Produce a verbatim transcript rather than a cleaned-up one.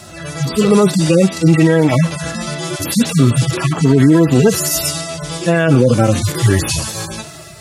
It's one of the most advanced engineering systems to tackle reviewers' lists. And what about a history?